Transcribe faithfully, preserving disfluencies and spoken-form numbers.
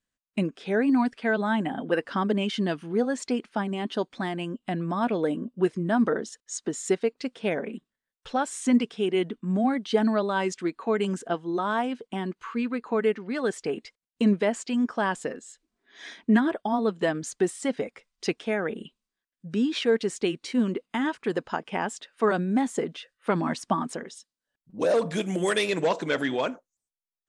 In Cary, North Carolina, with a combination of real estate financial planning and modeling with numbers specific to Cary, plus syndicated, more generalized recordings of live and pre-recorded real estate investing classes, not all of them specific to Cary. Be sure to stay tuned after the podcast for a message from our sponsors. Well, good morning and welcome, everyone.